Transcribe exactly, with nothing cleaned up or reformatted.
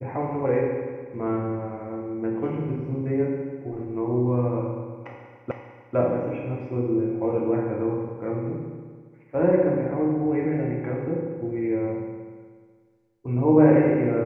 بيحاول إن هو إيه، ما ما يدخلش في الزون ديت، وإن هو لا ما يسيبش نفسه الحوار الوحدة دوت والكلام ده. فكان بيحاول إن هو يبعد عن الكلام ده، وي- وإن هو بقى إيه